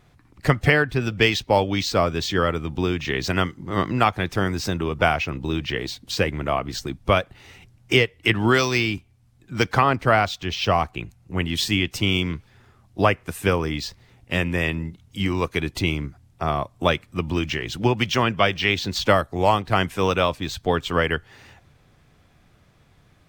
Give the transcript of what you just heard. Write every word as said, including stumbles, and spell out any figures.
compared to the baseball we saw this year out of the Blue Jays, and I'm, I'm not going to turn this into a bash on Blue Jays segment, obviously, but it it really, the contrast is shocking when you see a team like the Phillies and then you look at a team uh, like the Blue Jays. We'll be joined by Jayson Stark, longtime Philadelphia sports writer.